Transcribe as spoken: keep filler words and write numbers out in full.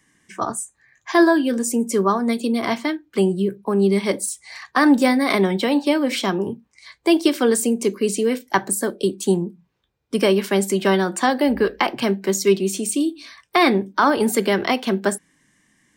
False. Hello, you're listening to Wow ninety-nine F M, playing you only the hits. I'm Diana and I'm joined here with Shami. Thank you for listening to Crazy Wave episode eighteen. Do get your friends to join our Telegram group at Campus Radio C C and our Instagram at Campus